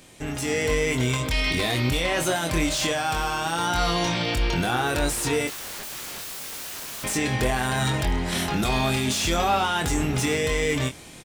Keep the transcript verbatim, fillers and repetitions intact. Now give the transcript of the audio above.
День я не закричал на рассвете тебя, но еще один день.